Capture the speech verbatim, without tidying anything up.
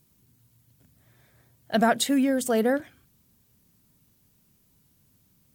About two years later,